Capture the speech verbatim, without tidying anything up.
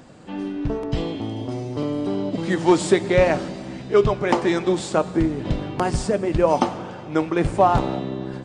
O que você quer, eu não pretendo saber, mas é melhor não blefar.